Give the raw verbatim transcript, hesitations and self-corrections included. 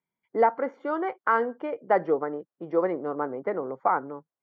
La pressione anche da giovani. I giovani normalmente non lo fanno.